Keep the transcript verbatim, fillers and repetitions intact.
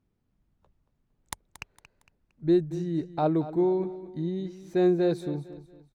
Bedi aluku i senzesu.